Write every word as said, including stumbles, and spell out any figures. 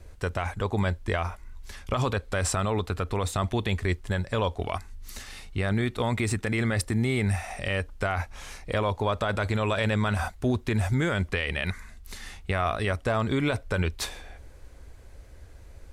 tätä dokumenttia rahoitettaessa on ollut, että tulossa on Putin-kriittinen elokuva. Ja nyt onkin sitten ilmeisesti niin, että elokuva taitaakin olla enemmän Putin-myönteinen. Ja, ja tämä on yllättänyt